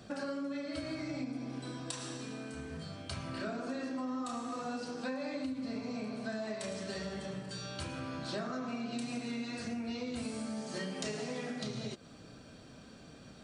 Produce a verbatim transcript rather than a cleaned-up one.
To me, 'cause his mom was fading fast, and Johnny hit his knees and there he